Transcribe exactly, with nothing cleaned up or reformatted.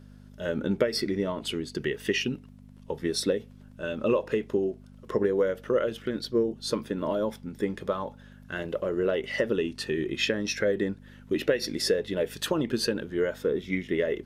Um, and basically the answer is to be efficient, obviously. Um, a lot of people are probably aware of Pareto's principle, something that I often think about and I relate heavily to exchange trading, which basically said, you know, for twenty percent of your effort is usually eighty